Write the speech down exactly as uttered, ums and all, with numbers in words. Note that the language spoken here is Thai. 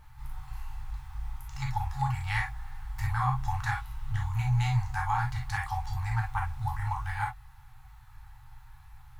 ที่ผมพูดอย่างเงี้ยถึงแม้ว่าผมจะอยู่นิ่งๆแต่ว่าจิตใจของผมนี่มันปั่นป่วนไปหมดเลยครับ